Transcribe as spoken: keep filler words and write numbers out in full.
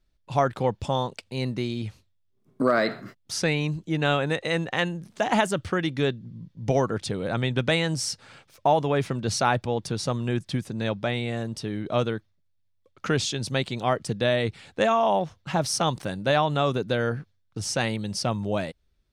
hardcore punk indie right scene, you know, and and and that has a pretty good border to it. I mean, the bands all the way from Disciple to some new Tooth and Nail band to other Christians making art today, they all have something. They all know that they're the same in some way.